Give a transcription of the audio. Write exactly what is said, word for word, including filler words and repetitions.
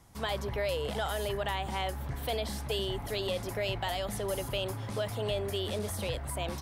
My degree, not only would I have finished the three-year degree, but I also would have been working in the industry at the same time.